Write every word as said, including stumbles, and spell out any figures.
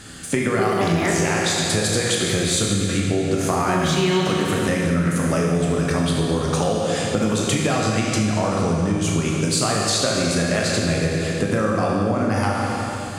figure out the exact statistics, because so many people define put different things under different labels when it comes to the word occult. But there was a two thousand eighteen article in Newsweek that cited studies that estimated that there are about one and a half